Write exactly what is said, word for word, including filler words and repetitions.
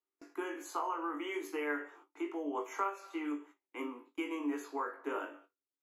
good, solid reviews there, people will trust you in getting this work done.